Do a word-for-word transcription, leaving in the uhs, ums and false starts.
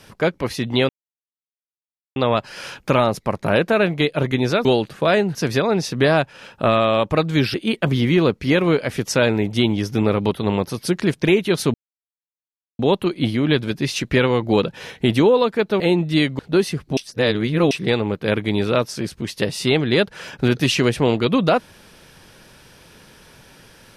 как повседневного транспорта. Эта организация Goldfine взяла на себя э, продвижение и объявила первый официальный день езды на работу на мотоцикле в третью субботу июля две тысячи первого года. Идеолог этого Энди до сих пор стал членом этой организации спустя семь лет в две тысячи восьмом году. Да,